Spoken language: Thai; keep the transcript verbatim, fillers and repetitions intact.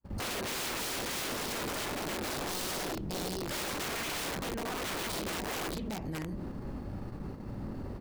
ดีไม่รู้ว่าคิดแบบนั้น